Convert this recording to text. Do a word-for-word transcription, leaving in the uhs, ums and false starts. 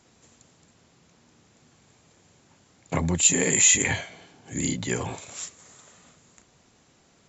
обучающее видео